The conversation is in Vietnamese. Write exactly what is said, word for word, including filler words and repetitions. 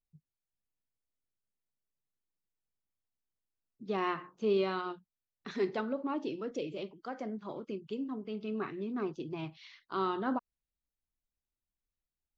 Dạ thì ờ, trong lúc nói chuyện với chị thì em cũng có tranh thủ tìm kiếm thông tin trên mạng như thế này chị nè. Ờ, nó